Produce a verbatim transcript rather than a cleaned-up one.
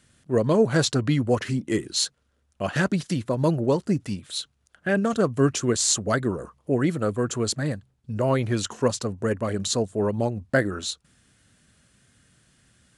Rameau has to be what he is, a happy thief among wealthy thieves, and not a virtuous swaggerer or even a virtuous man, gnawing his crust of bread by himself or among beggars.